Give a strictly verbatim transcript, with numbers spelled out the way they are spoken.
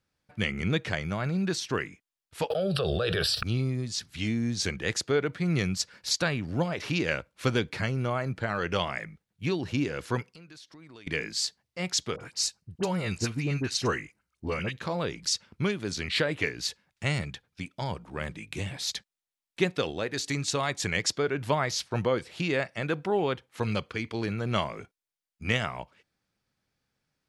in the canine industry. For all the latest news, views and expert opinions, stay right here for the Canine Paradigm. You'll hear from industry leaders, experts, giants of the industry, learned colleagues, movers and shakers, and the odd randy guest. Get the latest insights and expert advice from both here and abroad from the people in the know. Now,